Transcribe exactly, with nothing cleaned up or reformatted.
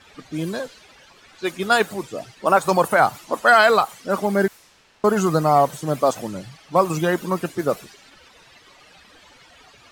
είναι, ξεκινάει η πουτσα. Φωνάξτε το Μορφέα. Μορφέα, έλα. Έχουμε μερικοί που ορίζονται να συμμετάσχουν. Βάλτε τους για ύπνο και πίδα του.